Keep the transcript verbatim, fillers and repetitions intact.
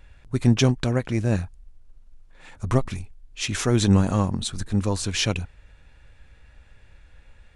We can jump directly there." Abruptly, she froze in my arms with a convulsive shudder.